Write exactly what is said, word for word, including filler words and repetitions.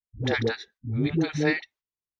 teilt das Winkelfeld